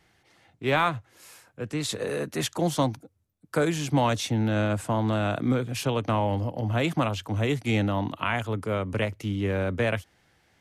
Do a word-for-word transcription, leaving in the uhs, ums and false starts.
Ja, het is, het is constant keuzes maken uh, van... Uh, zal ik nou omheen, maar als ik omheen ga, dan eigenlijk uh, brekt die uh, berg...